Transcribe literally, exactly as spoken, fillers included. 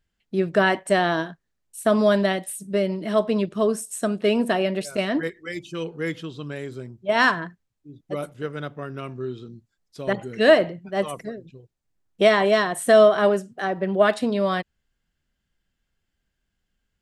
You've got uh, someone that's been helping you post some things, I understand. Yeah, Rachel, Rachel's amazing. Yeah. She's brought, driven up our numbers, and it's all that's good. good. That's, that's good. Rachel. Yeah, yeah. So I was, I've been watching you on